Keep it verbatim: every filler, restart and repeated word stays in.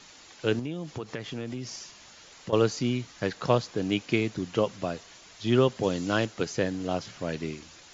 A new protectionist policy has caused the Nikkei to drop by zero point nine percent last Friday.